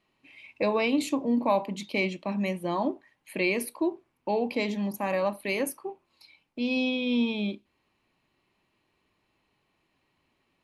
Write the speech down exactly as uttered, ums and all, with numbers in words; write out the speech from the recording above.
Eu encho um copo de queijo parmesão fresco ou queijo mussarela fresco e